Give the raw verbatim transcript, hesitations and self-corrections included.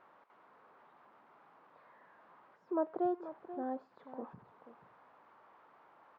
смотреть настьку